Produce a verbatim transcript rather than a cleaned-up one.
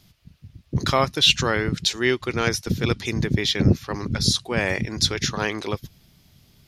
MacArthur strove to reorganize the Philippine Division from a square into a triangle of